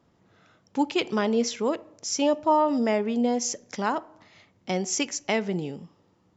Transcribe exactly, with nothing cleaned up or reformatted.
Bukit Manis Road Singapore Mariners' Club and Sixth Avenue